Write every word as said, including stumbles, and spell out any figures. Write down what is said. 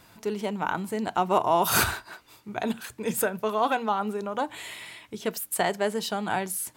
Natürlich ein Wahnsinn, aber auch Weihnachten ist einfach auch ein Wahnsinn, oder? Ich habe es zeitweise schon als